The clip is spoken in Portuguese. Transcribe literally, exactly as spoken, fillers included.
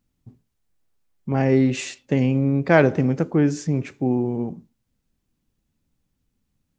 Mas tem cara, tem muita coisa assim, tipo